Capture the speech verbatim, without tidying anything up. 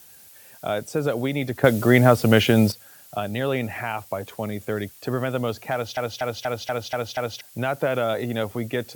Uh, it says that we need to cut greenhouse emissions uh, nearly in half by twenty thirty to prevent the most catastrophic. Not that uh, you know if we get